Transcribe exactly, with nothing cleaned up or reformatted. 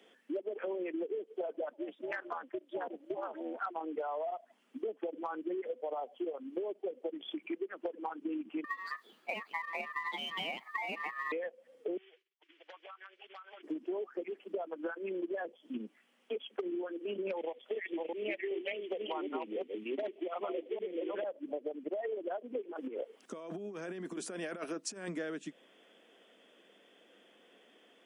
لەبەر ئەوەیە لە ئێستادا پێشنیارمان کردیان بوانی ئەمانگاوە بۆ فەرماندەی ئۆپەراسیۆن بۆ سەرپەرشتیکردنە فەرماندەی کرد تو خليك ده مزامين ملاكين ايش بيونديني ورصيح مرمية كابو هرمي كردستاني عراق تسان قايبتي